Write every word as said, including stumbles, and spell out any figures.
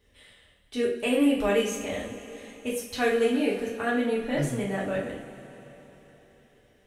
do any body scan, it's totally new because I'm a new person in that moment.